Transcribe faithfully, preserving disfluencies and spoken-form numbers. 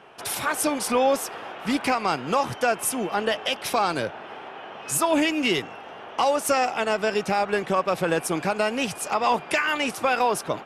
Fassungslos, wie kann man noch dazu an der Eckfahne so hingehen? Außer einer veritablen Körperverletzung kann da nichts, aber auch gar nichts bei rauskommen.